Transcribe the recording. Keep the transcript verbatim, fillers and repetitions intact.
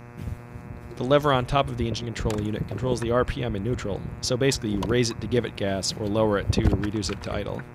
The lever on top of the engine control unit controls the R P M in neutral, so basically you raise it to give it gas or lower it to reduce it to idle.